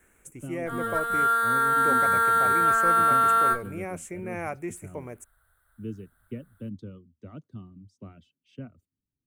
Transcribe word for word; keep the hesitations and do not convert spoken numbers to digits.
στοιχεία έβλεπα ότι το κατακεφαλήν εισόδημα της Πολωνίας είναι αντίστοιχο με